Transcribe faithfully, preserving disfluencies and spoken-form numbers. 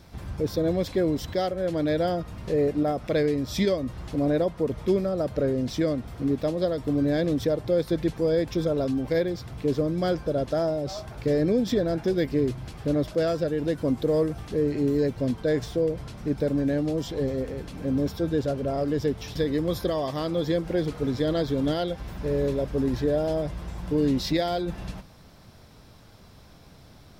pues tenemos que buscar de manera eh, la prevención, de manera oportuna la prevención. Invitamos a la comunidad a denunciar todo este tipo de hechos, a las mujeres que son maltratadas, que denuncien antes de que se nos pueda salir de control eh, y de contexto y terminemos eh, en estos desagradables hechos. Seguimos trabajando siempre, su Policía Nacional, eh, la Policía Judicial.